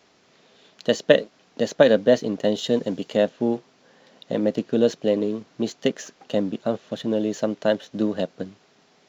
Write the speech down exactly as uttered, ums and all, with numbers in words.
despite despite the best intentions and be careful and meticulous planning mistakes can be unfortunately sometimes do happen